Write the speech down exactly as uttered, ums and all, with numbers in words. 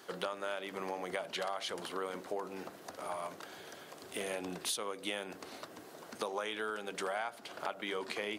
I've done that even when we got Josh. It was really important. Um, and so, again, the later in the draft, I'd be okay